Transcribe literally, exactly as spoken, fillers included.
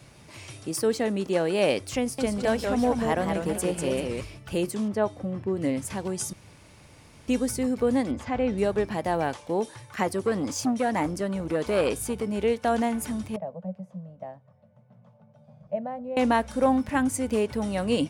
이 소셜미디어에 트랜스젠더 혐오 발언을 게재해 대중적 공분을 사고 있습니다. 디부스 후보는 살해 위협을 받아왔고 가족은 신변 안전이 우려돼 시드니를 떠난 상태라고 밝혔습니다. 에마뉴엘 마크롱 프랑스 대통령이